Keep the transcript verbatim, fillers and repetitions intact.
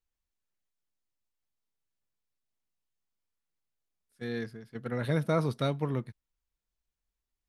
Sí, sí, sí, pero la gente estaba asustada por lo que...